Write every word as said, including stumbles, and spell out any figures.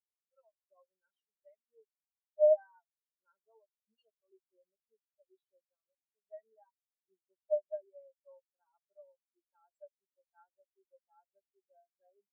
Prvo za ovu našu zemlju koja, nažalost, nije toliko umetnička, više je zamenska zemlja i zbog toga je to hrabro prikazati, pokazati, dokazati da želim